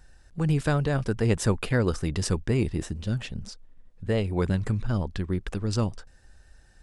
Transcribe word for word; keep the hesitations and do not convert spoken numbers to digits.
When he found out that they had so carelessly disobeyed his injunctions, they were then compelled to reap the result.